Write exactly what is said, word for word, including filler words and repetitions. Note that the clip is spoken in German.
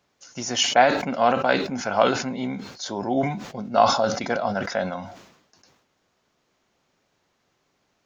Diese späten Arbeiten verhalfen ihm zu Ruhm und nachhaltiger Anerkennung.